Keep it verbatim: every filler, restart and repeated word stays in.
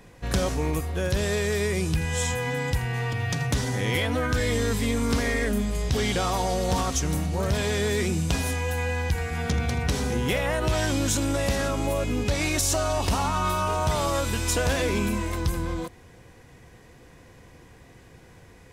Couple of days in the rear view mirror, we'd all watch them wave. Yeah, losing them wouldn't be so hard to take.